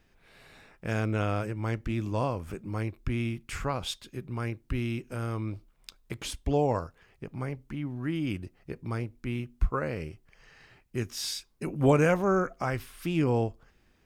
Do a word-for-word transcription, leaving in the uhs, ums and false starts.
And uh, it might be love. It might be trust. It might be um, explore. It might be read. It might be pray. It's it, whatever I feel